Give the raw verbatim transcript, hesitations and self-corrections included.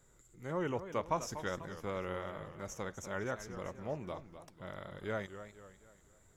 Ni har ju Lotta pass ikväll inför uh, nästa veckas älgjakt som börjar på måndag. Uh, jag,